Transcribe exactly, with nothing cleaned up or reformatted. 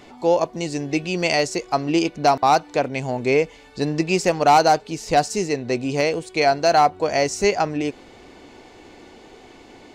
को अपनी ज़िंदगी में ऐसे अमली इक़दामात करने होंगे। ज़िंदगी से मुराद आपकी सियासी ज़िंदगी है, उसके अंदर आपको ऐसे अमली